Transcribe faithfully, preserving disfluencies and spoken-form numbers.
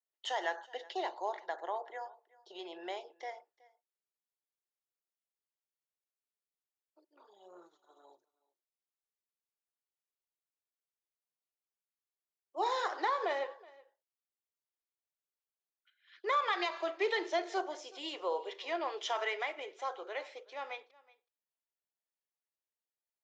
Cioè, la perché la corda proprio? Ti viene in mente? Mh. Ua no me no, ma mi ha colpito in senso positivo, perché io non ci avrei mai pensato, però effettivament